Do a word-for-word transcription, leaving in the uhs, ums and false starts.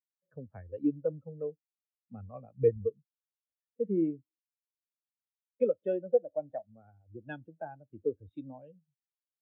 không phải là yên tâm không đâu, mà nó là bền vững. Thế thì cái luật chơi nó rất là quan trọng, mà Việt Nam chúng ta nó thì tôi phải xin nói